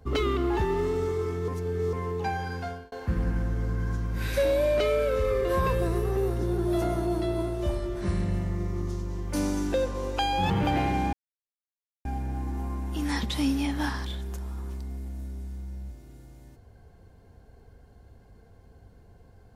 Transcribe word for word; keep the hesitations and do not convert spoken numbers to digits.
Inaczej nie warto.